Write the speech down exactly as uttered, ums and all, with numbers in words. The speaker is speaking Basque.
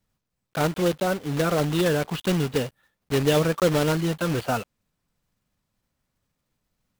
Kantuetan indar handia erakusten dute, jende aurreko emanaldietan bezala.